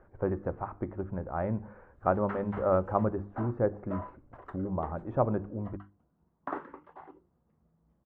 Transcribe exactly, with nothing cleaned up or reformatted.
mir fällt jetzt der Fachbegriff nicht ein. Gerade im Moment äh, kann man das zusätzlich zumachen, ist aber nicht unbedingt.